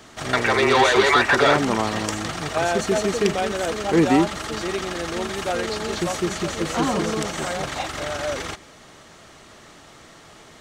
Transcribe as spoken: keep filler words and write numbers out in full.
I'm coming your way, where am I to go? Uh, sì, sì, sì, sì. Vedi? Sì, sì, sì, sì, sì, sì, sì.